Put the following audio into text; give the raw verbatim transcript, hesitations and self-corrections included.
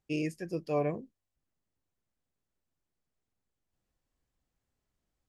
Este Totoro.